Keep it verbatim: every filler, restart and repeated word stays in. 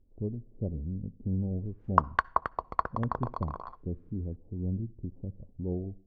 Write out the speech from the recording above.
sort of shuddering, it came over Florence as she thought that she had surrendered to such a low